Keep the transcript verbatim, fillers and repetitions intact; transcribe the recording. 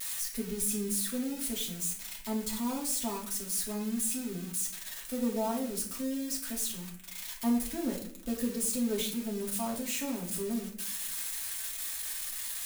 could be seen swimming fishes and tall stalks of swaying seaweeds, for the water was clear as crystal, and through it they could distinguish even the farther shore of the lake.